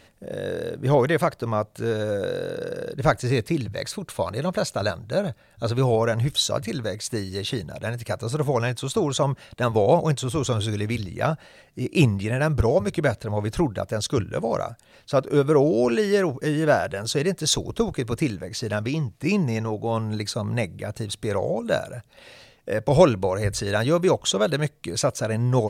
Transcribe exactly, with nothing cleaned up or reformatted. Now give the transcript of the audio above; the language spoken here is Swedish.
Vi har ju det faktum att det faktiskt är tillväxt fortfarande i de flesta länder. Alltså vi har en hyfsad tillväxt i Kina. Den är inte katastrofal, den är inte så stor som den var och inte så stor som vi skulle vilja. I Indien är den bra mycket bättre än vad vi trodde att den skulle vara. Så att överall i, i världen så är det inte så tokigt på tillväxtsidan. Vi är inte inne i någon liksom negativ spiral där. På hållbarhetssidan gör vi också väldigt mycket, satsar enormt